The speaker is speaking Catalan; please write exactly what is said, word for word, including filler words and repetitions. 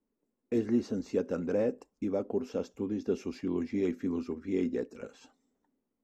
És llicenciat en Dret i va cursar estudis de Sociologia i Filosofia i Lletres.